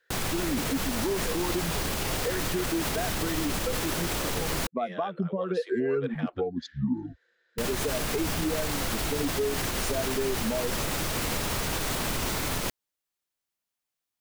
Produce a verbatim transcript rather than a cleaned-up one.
Please, this is Will Gordon. Eric Junior Back Radio special performance by Baku Parta and Thomas Hero. That is at eight p.m. the twenty-first, Saturday, March